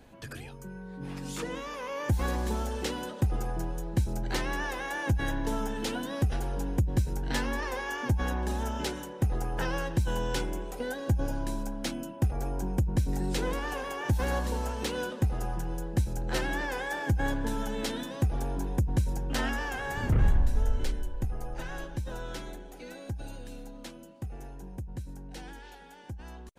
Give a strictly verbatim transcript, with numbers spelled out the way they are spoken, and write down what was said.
शुक्रिया।